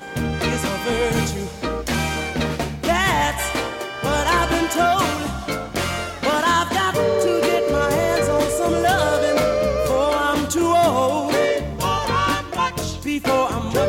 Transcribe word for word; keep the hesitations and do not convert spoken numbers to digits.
is a virtue. That's what I've been told. But I've got to get my hands on some loving, for I'm too old. Before I'm much, before I'm much